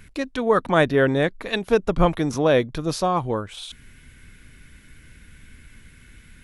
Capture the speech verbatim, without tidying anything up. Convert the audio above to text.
Get to work, my dear Nick, and fit the pumpkin's leg to the sawhorse.